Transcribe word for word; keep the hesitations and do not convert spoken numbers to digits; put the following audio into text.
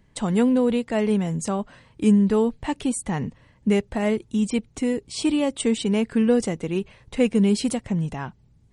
저녁 노을이 깔리면서 인도, 파키스탄, 네팔, 이집트, 시리아 출신의 근로자들이 퇴근을 시작합니다.